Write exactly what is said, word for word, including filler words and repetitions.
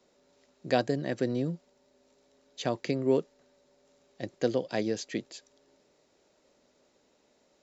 Garden Avenue Cheow Keng Road and Telok Ayer Street